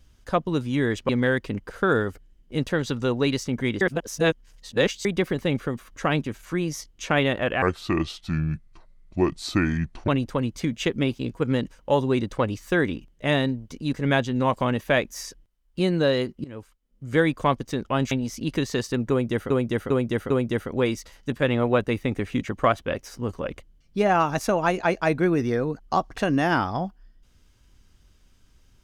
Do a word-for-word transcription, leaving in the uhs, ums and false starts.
couple of years, the American curve in terms of the latest and greatest. That's a very different thing from trying to freeze China at access to, let's say, twenty twenty-two chip-making equipment all the way to twenty thirty. And you can imagine knock-on effects in the, you know, very competent on Chinese ecosystem going different, going different, going different, going different ways, depending on what they think their future prospects look like. Yeah, so I, I, I agree with you. Up to now,